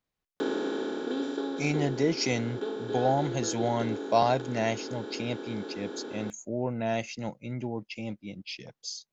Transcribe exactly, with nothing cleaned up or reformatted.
In addition, Blom has won five national championships and four national indoor championships.